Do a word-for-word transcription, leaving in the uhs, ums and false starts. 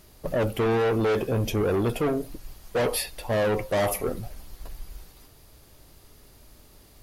A door led into a little, white-tiled bathroom.